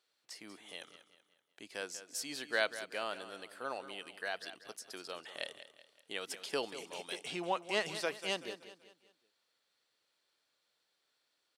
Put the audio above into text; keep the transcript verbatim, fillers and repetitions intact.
to him. Because Caesar grabs the gun, and then the colonel immediately grabs it and puts it to his own head. You know, it's a kill me moment. He want, he's like, end it.